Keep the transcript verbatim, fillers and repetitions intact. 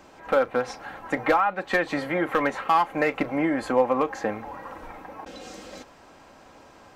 purpose, to guard the church's view from his half-naked muse who overlooks him.